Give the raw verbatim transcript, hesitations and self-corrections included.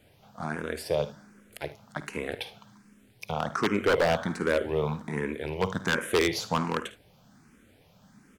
Uh, and I said, I, I can't. Uh, I couldn't go back into that room and, and look at that face one more time.